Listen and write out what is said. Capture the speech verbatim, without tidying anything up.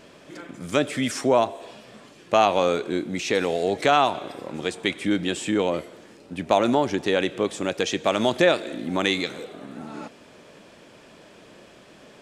vingt-huit fois par euh, Michel Rocard, homme respectueux bien sûr euh, du Parlement. J'étais à l'époque son attaché parlementaire. Il m'en est